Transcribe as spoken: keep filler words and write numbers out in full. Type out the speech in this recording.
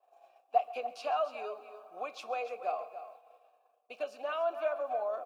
that can tell you which way to go. Because now and forevermore,